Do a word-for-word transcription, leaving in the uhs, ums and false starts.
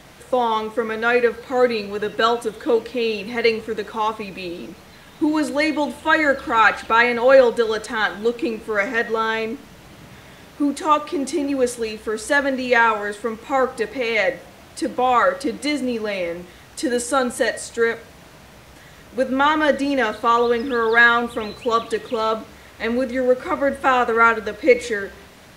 thong from a night of partying with a belt of cocaine heading for the coffee bean, who was labeled fire crotch by an oil dilettante looking for a headline, who talked continuously for seventy hours from park to pad, to bar, to Disneyland, to the Sunset Strip, with Mama Dina following her around from club to club, and with your recovered father out of the picture,